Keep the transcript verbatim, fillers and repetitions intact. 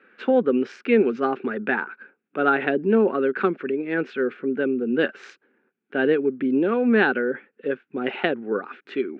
told them the skin was off my back, but I had no other comforting answer from them than this, that it would be no matter if my head were off too.